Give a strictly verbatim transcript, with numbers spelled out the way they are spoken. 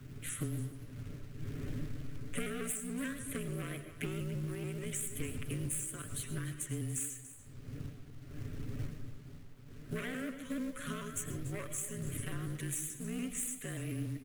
There's nothing like being realistic in such matters. Whereupon Carter Watson found a smooth stone,